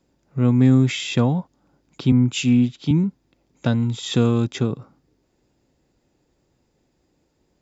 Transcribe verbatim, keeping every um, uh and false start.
Runme Shaw Kum Chee Kin Tan Ser Cher